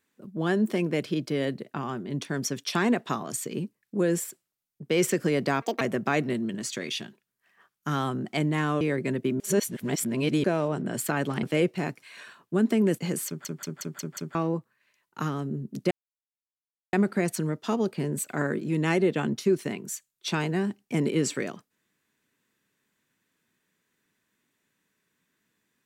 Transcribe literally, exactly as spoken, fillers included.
One thing that he did um, in terms of China policy was basically adopted by the Biden administration. Um, and now we are going to be missing it go on the sideline of APEC. One thing that has how um, Democrats and Republicans are united on two things, China and Israel.